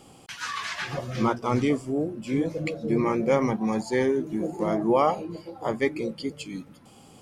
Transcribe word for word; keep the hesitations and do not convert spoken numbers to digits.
M'attendez-vous, duc? demanda mademoiselle de Valois avec inquiétude.